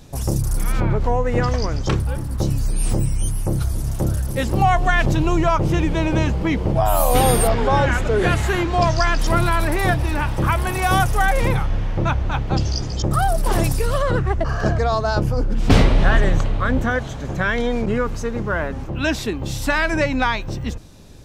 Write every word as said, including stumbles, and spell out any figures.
Look, all the young ones. It's more rats in New York City than it is people. Wow, oh, the monster. Y'all see more rats running out of here than how many of us right here? Oh my God. Look at all that food. That is untouched Italian New York City bread. Listen, Saturday nights is